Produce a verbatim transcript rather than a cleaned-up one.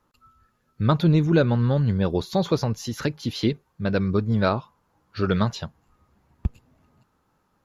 Maintenez-vous l'amendement numéro cent soixante-six rectifié, madame Bonnivard ? Je le maintiens.